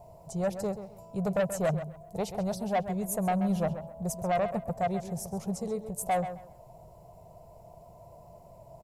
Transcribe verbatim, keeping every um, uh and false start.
девушке и доброте. Речь, конечно же, о певице Манижа, бесповоротно покорившей слушателей, представив